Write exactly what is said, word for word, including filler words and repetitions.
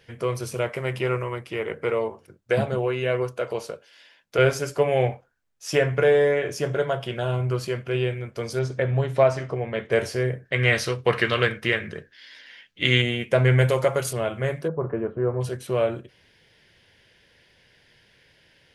Entonces, ¿será que me quiere o no me quiere? Pero déjame, voy y hago esta cosa. Entonces es como siempre, siempre maquinando, siempre yendo. Entonces es muy fácil como meterse en eso porque uno lo entiende. Y también me toca personalmente porque yo soy homosexual